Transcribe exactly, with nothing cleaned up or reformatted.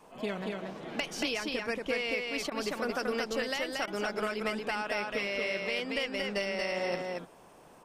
Beh sì, anche, sì, anche perché, perché qui siamo, qui siamo di fronte ad un'eccellenza, ad un agroalimentare che vende, vende, vende